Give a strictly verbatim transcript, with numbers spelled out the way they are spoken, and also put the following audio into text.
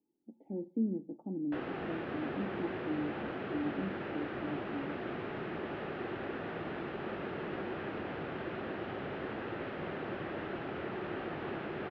Teresina's economy is based on international manufacturing and interstate relations.